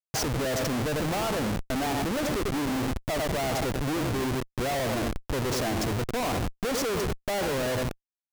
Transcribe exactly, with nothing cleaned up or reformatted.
suggesting that a modern anachronistic view of plastic would be relevant for the sense of the form. This is, by the way,